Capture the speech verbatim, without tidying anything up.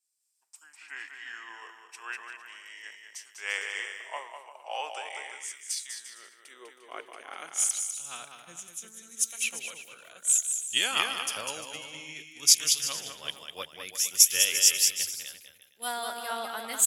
appreciate you joining me today of all days to do a podcast, because uh, it's a really special one for us. Yeah, yeah. Tell the listeners at home, like, what makes this day so significant. Well, y'all, on this